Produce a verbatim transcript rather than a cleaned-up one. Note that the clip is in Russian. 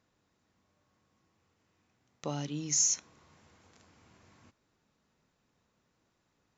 парис